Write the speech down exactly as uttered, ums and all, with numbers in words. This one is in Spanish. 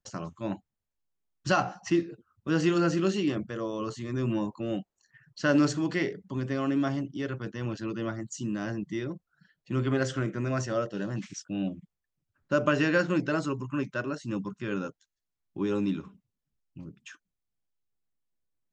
Está loco. O sea, sí, o sea, sí, o sea, sí lo siguen, pero lo siguen de un modo como, o sea, no es como que porque tengan una imagen y de repente demuestren otra imagen sin nada de sentido, sino que me las conectan demasiado aleatoriamente. Es como, o sea, parecía que las conectaran solo por conectarlas, sino porque de verdad hubiera un hilo, muy bicho.